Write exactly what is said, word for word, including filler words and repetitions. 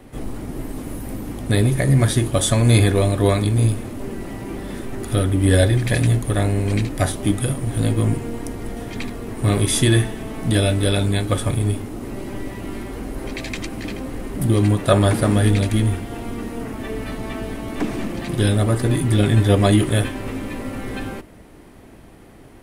Nah ini kayaknya masih kosong nih ruang-ruang ini. Kalau dibiarin kayaknya kurang pas juga, makanya gue mau isi deh jalan-jalan yang kosong ini. Gue mau tambah-tambahin lagi nih. Jalan apa tadi? Jalan Indramayu ya.